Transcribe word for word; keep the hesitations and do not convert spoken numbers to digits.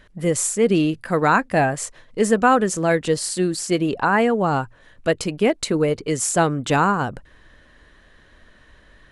This city, Caracas, is about as large as Sioux City, Iowa, but to get to it is some job.